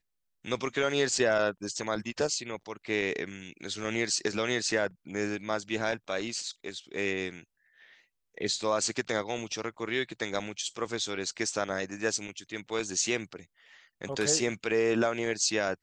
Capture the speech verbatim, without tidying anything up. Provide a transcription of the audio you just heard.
No porque la universidad esté maldita, sino porque em, es una univers- es la universidad eh, más vieja del país. Es, em, esto hace que tenga como mucho recorrido y que tenga muchos profesores que están ahí desde hace mucho tiempo, desde siempre. Ok, Entonces siempre la universidad